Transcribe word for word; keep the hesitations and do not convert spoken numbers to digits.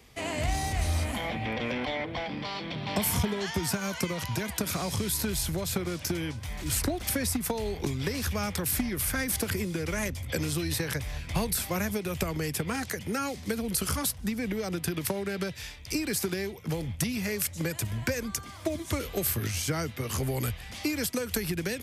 Afgelopen zaterdag dertig augustus was er het uh, slotfestival Leegwater vierhonderdvijftig in de Rijp. En dan zul je zeggen, Hans, waar hebben we dat nou mee te maken? Nou, met onze gast die we nu aan de telefoon hebben, Iris de Leeuw. Want die heeft met band Pompen of Verzuipen gewonnen. Iris, leuk dat je er bent.